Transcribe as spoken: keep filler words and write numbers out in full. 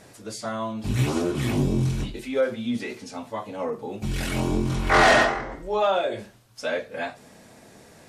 to the sound. If you overuse it, it can sound fucking horrible. Whoa! So, yeah.